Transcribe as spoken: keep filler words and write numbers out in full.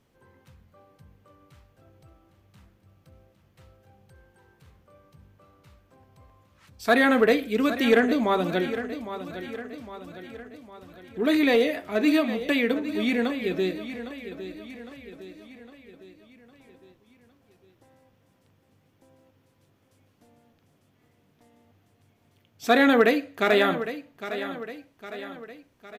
சரியான விடை இருபத்தி இரண்டு மாதங்கள். உலகிலேயே அதிக முட்டையிடும் உயிரினம் எது? சரியான விடை கரையான்.